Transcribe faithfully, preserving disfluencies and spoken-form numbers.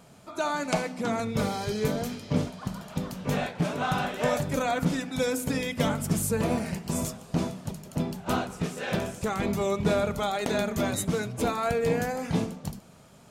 Deine Kanaille, der Kanaille, und greift ihm lustig ans Gesetz. Ans Gesetz. Kein Wunder bei der Westentaille.